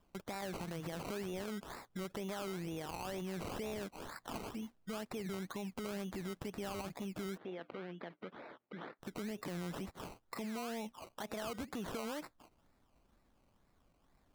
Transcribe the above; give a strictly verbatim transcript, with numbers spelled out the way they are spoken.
Porque ya soy bien, no tengo habilidades, no sé, así, no hay que un complejo, entonces te quiero hablar contigo y quería preguntarte, pues, tú que me conoces, ¿cómo a través de tus ojos